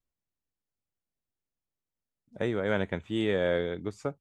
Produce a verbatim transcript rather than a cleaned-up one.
ايوه ايوه، انا كان في آه، جثه